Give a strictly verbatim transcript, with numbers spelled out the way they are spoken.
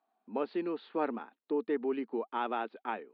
मसिनो स्वरमा तोते बोलीको आवाज आयो।